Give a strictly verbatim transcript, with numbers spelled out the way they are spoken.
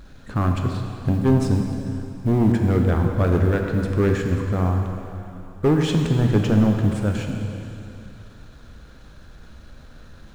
Conscious and Vincent, moved no doubt by the direct inspiration of God, urged him to make a general confession.